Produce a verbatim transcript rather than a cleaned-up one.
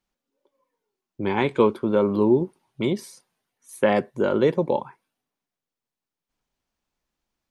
"May I go to the loo, miss?" said the little boy.